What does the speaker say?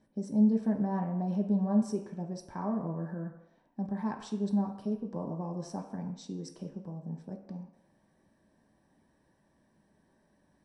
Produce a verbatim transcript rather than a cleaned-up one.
His indifferent manner may have been one secret of his power over her, and perhaps she was not capable of all the suffering she was capable of inflicting.